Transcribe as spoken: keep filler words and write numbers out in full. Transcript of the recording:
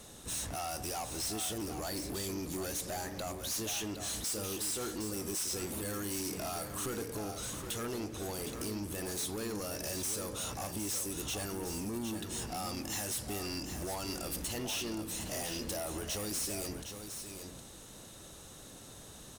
Uh, the opposition, the right-wing U S-backed opposition. So certainly this is a very uh, critical turning point in Venezuela, and so obviously the general mood um, has been one of tension and uh, rejoicing and rejoicing and